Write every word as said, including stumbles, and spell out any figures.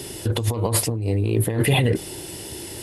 الطوفان اصلا يعني فاهم في حاجه